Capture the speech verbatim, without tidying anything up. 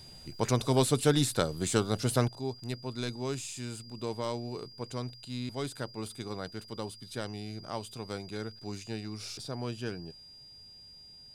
I początkowo socjalista. Wysiadł na przystanku Niepodległość, zbudował początki Wojska Polskiego, najpierw pod auspicjami Austro-Węgier, później już samodzielnie.